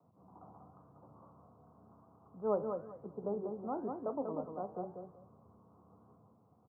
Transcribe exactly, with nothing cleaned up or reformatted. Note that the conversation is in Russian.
Джой, у тебя есть ноги, чтобы волосатые?